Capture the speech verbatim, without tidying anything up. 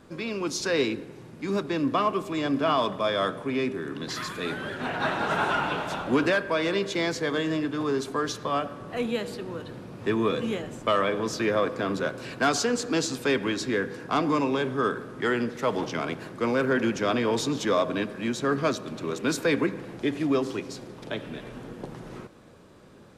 Bean would say, you have been bountifully endowed by our Creator, Missus Faber. Would that by any chance have anything to do with his first spot? Uh, yes, it would. It would? Yes. All right, we'll see how it comes out. Now, since Missus Faber is here, I'm going to let her, you're in trouble, Johnny, I'm going to let her do Johnny Olson's job and introduce her husband to us. Miss Faber, if you will, please. Thank you, ma'am.